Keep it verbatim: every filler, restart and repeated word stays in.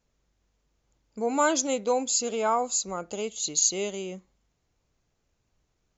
бумажный дом сериал смотреть все серии